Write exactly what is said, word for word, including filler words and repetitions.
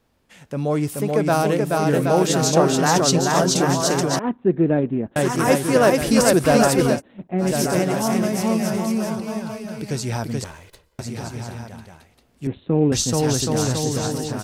The more you think about it, your emotions start latching onto it. That's a good idea. I feel at peace with that idea. And it's because you haven't died. Your soul is